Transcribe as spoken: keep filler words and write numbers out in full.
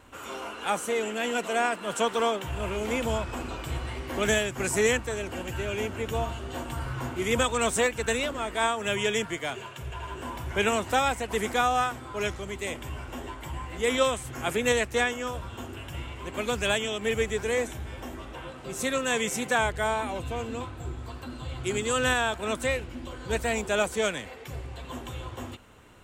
Hace un año atrás nosotros nos reunimos con el presidente del Comité Olímpico y dimos a conocer que teníamos acá una Villa Olímpica, pero no estaba certificada por el comité. Y ellos, a fines de este año, de, perdón, del año dos mil veintitrés, hicieron una visita acá a Osorno y vinieron a conocer nuestras instalaciones.